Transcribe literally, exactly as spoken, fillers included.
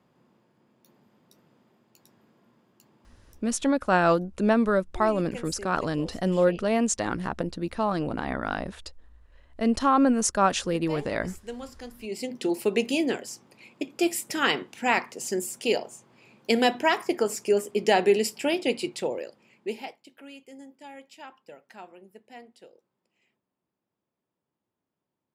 Mister MacLeod, the Member of Parliament from Scotland, and Lord Glansdown happened to be calling when I arrived. And Tom and the Scotch lady were there. It's the most confusing tool for beginners. It takes time, practice, and skills. In my practical skills Adobe Illustrator tutorial, we had to create an entire chapter covering the pen tool.